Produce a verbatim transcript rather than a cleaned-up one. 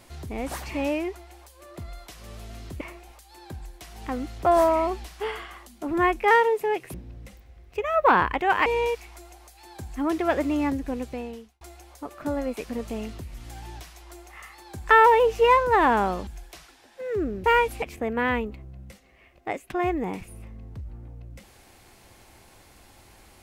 There's two. And four. Oh my god, I'm so excited. Do you know what? I don't I, I wonder what the neon's gonna be. What colour is it gonna be? Oh, it's yellow. Hmm, that's actually mine. Let's claim this.